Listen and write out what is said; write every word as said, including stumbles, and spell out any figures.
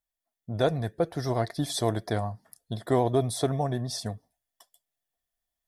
Dan n'est pas toujours actif sur le terrain, il coordonne seulement les missions.